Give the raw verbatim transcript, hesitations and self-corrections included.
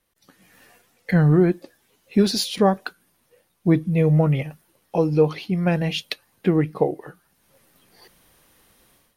En route, he was struck with pneumonia, although he managed to recover.